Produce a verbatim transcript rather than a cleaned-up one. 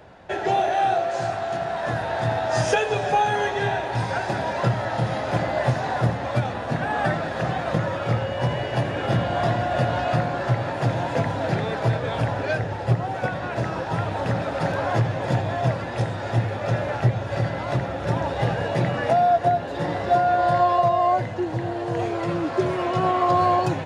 Go ahead! Send the fire again!